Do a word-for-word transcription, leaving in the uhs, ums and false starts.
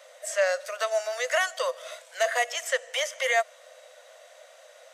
трудовому мигранту находиться без переоформления.